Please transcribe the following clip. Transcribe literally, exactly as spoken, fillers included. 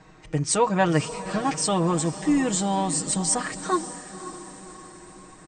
Je bent zo geweldig glad, zo, zo puur, zo, zo zacht.